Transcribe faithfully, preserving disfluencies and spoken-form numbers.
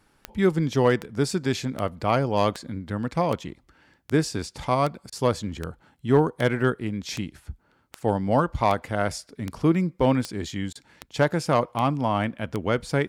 Hope you have enjoyed this edition of Dialogues in Dermatology. This is Todd Schlesinger, your editor-in-chief. For more podcasts, including bonus issues, check us out online at the website